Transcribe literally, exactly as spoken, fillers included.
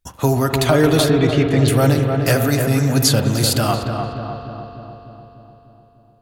who worked tirelessly to keep things running, everything would suddenly stop.